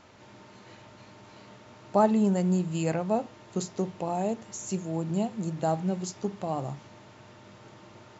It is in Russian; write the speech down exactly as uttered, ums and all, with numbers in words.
полина неверова выступает сегодня недавно выступала